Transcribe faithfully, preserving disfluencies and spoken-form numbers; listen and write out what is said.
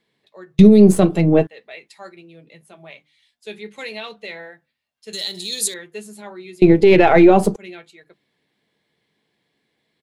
or doing something with it by targeting you in, in some way. So if you're putting out there to the end user, this is how we're using your data. Are you also putting out to your